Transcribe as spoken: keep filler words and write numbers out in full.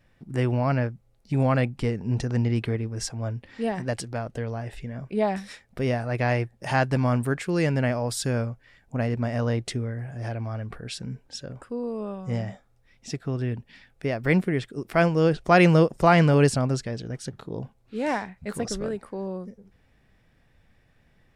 they want to, you want to get into the nitty gritty with someone yeah. that's about their life, you know? Yeah. But yeah, like I had them on virtually, and then I also, when I did my L A tour, I had him on in person. So cool. Yeah. He's a cool dude. But yeah, Brainfood is cool. Flying Lotus, Flying, Lo- Flying Lotus and all those guys are like so cool. Yeah. It's cool like spot. A really cool